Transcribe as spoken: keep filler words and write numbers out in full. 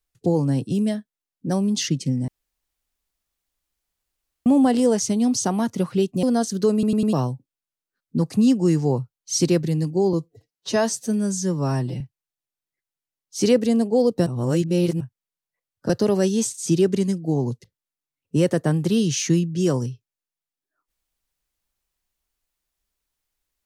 полное имя на уменьшительное. Ему молилась о нем сама трехлетняя у нас в доме мимимал. Но книгу его «Серебряный голубь» часто называли. Серебряный голубь Валайберна, которого есть серебряный голубь. И этот Андрей еще и белый.